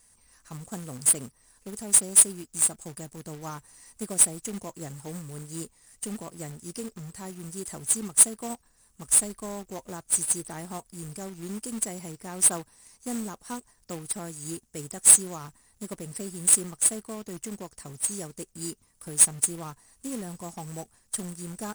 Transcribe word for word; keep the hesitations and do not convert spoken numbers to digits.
坎昆龍城。路透社四月二十號嘅報道話，呢個使中國人好唔滿意，中國人已經唔太願意投資墨西哥。墨西哥國立自治大學研究院經濟系教授恩納克·杜塞爾·貝德斯話：呢個並非顯示墨西哥對中國投資有敵意，佢甚至話呢兩個項目從嚴格